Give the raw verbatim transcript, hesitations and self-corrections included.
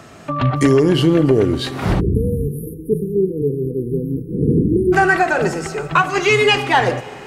Η ωραία σου δεν μου άρεσε. Δεν ανακατώνεις εσύ. Αφού γίνει είναι ευκαιρέτη.